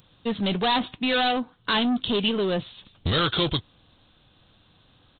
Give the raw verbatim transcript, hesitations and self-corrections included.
Midwest Bureau, I'm Katie Lewis. Maricopa